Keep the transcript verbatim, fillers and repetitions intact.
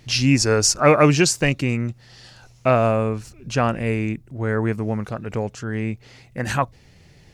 Jesus. I, I was just thinking of John eight, where we have the woman caught in adultery, and how